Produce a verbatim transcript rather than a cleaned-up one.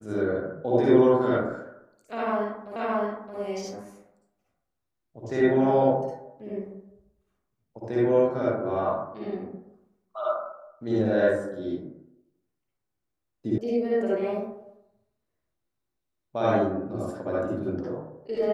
まず、お手頃価格。ああ、ああ、お願いします。お手頃、うん、お手頃価格は、うん、まあ、みんな大好き。ディプントね。ワインの酒場ディプント。裏